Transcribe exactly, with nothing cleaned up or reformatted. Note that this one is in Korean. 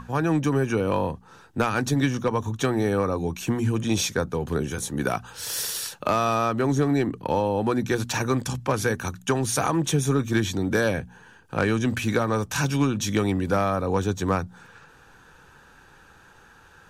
환영 좀 해줘요. 나 안 챙겨줄까봐 걱정이에요라고 김효진 씨가 또 보내주셨습니다. 아, 명수 형님, 어, 어머니께서 작은 텃밭에 각종 쌈 채소를 기르시는데 아, 요즘 비가 안 와서 타 죽을 지경입니다라고 하셨지만